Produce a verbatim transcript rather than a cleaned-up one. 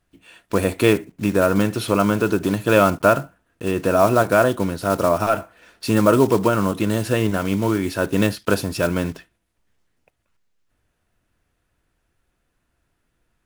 Pues es que literalmente solamente te tienes que levantar, eh, te lavas la cara y comienzas a trabajar. Sin embargo, pues bueno, no tienes ese dinamismo que quizá tienes presencialmente.